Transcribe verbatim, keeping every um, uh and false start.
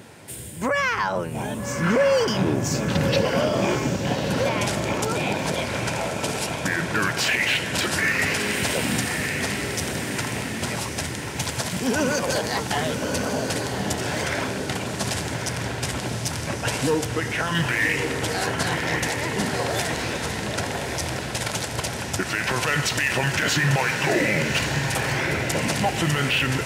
Browns, greens. Be an irritation to me. Rope that can be. If it prevents me from getting my gold. Not to mention